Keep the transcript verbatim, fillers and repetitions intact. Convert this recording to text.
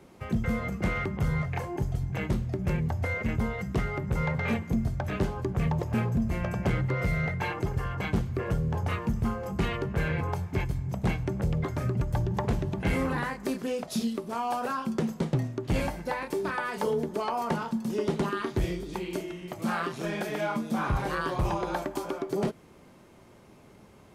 Big water, get that fire water. Yeah, like Big G, like plenty of fire water.